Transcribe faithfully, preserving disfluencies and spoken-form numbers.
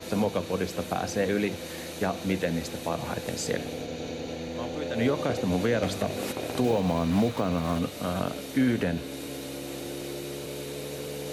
Se Mokapodista pääsee yli ja miten niistä parhaiten selviää. Mä oon pyytänyt jokaista mun vierasta tuomaan mukanaan äh, yhden